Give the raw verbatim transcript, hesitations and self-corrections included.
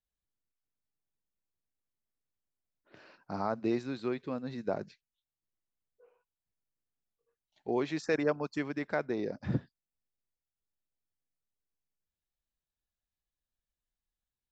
Ah, desde os oito anos de idade. Hoje seria motivo de cadeia.